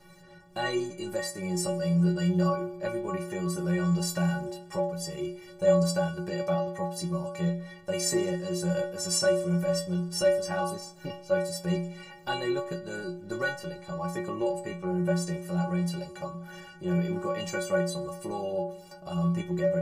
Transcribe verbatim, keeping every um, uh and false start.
A, investing in something that they know. Everybody feels that they understand property, they understand a bit about the property market, they see it as a, as a safer investment, safe as houses, so to speak, and they look at the, the rental income. I think a lot of people are investing for that rental income. You know, we've got interest rates on the floor, um, people get very